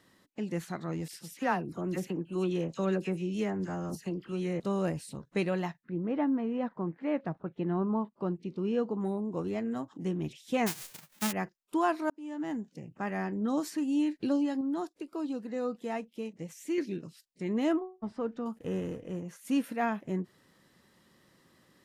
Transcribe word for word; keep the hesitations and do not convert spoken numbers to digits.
el desarrollo social, donde se incluye todo lo que es vivienda, donde se incluye todo eso. Pero las primeras medidas concretas, porque nos hemos constituido como un gobierno de emergencia, para actuar rápidamente, para no seguir los diagnósticos, yo creo que hay que decirlos. Tenemos nosotros eh, eh, cifras en